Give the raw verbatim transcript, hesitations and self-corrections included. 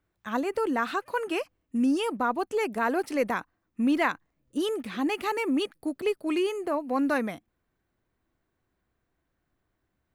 ᱟᱞᱮ ᱫᱚ ᱞᱟᱦᱟ ᱠᱷᱚᱱ ᱜᱮ ᱱᱤᱭᱟᱹ ᱵᱟᱵᱚᱫ ᱞᱮ ᱜᱟᱞᱚᱪ ᱞᱮᱫᱟ ᱾ ᱢᱤᱨᱟ, ᱤᱧ ᱜᱷᱟᱱᱮ ᱜᱷᱟᱱᱮ ᱢᱤᱫ ᱠᱩᱠᱞᱤ ᱠᱩᱞᱤᱭᱤᱧ ᱫᱚ ᱵᱚᱱᱫᱚᱭ ᱢᱮ ᱾